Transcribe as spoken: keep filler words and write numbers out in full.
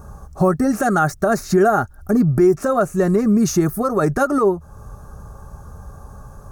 हॉटेलचा नाश्ता शिळा आणि बेचव असल्याने मी शेफवर वैतागलो.